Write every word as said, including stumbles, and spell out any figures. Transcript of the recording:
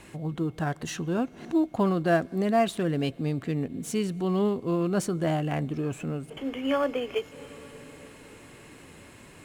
olduğu tartışılıyor. Bu konuda neler söylemek mümkün? Siz bunu nasıl değerlendiriyorsunuz? Dünya devlet